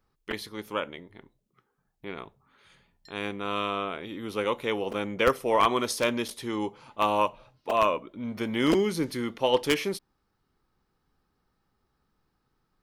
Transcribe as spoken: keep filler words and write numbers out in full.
basically threatening him, you know. And uh, he was like, okay, well then, therefore, I'm going to send this to uh, uh, the news and to politicians.